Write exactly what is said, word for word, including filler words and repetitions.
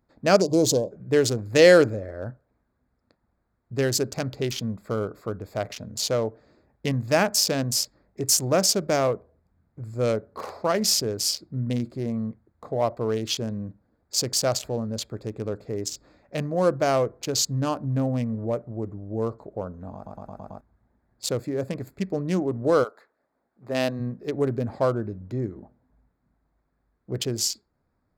Now that there's a there's a there there, there's a temptation for for defection. So in that sense, it's less about the crisis making cooperation successful in this particular case, and more about just not knowing what would work or not. So if you, I think if people knew it would work, then it would have been harder to do, which is